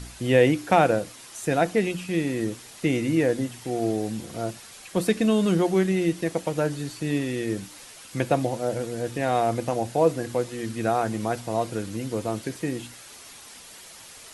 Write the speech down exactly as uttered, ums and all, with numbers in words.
E aí, cara, será que a gente teria ali, tipo. ah, tipo, eu sei que no, no jogo ele tem a capacidade de se. Metamor eh, eh, tem a metamorfose, né? Ele pode virar animais, falar outras línguas, tá? Não sei se